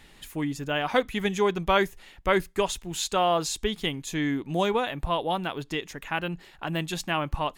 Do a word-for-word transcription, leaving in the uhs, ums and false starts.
for you today. I hope you've enjoyed them both. Both gospel stars speaking to Moiwa in part one. That was Dietrich Haddon. And then just now in part